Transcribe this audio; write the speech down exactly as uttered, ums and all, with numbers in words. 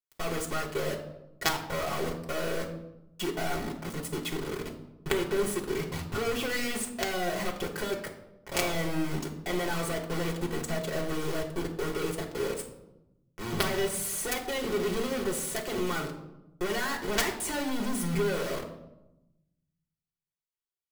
sebagai K O uh, G M as a jewelry. Basically, groceries uh, helped her cook, and and then I was like, we're gonna keep in touch every like three to four days after this. By the second, the beginning of the second month, when I when I tell you this girl